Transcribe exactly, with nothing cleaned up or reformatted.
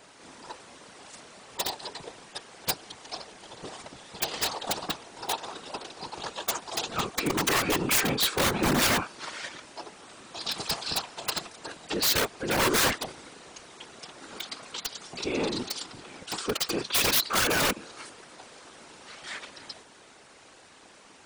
Okay, we'll go ahead and transform him now. This up and over. Again, flip the chest part out.